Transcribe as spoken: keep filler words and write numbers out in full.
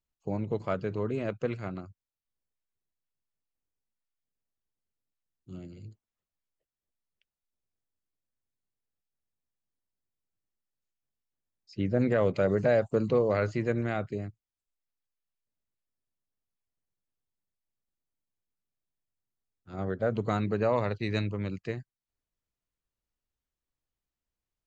Phone को खाते थोड़ी एप्पल खाना। हम्म। सीजन क्या होता है बेटा, एप्पल तो हर सीजन में आते हैं। हाँ बेटा, दुकान पे जाओ, हर सीजन पे मिलते हैं।